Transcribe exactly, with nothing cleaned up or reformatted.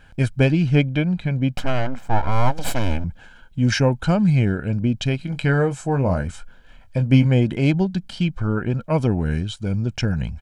If Betty Higdon can be turned for all the same, you shall come here and be taken care of for life, and be made able to keep her in other ways than the turning.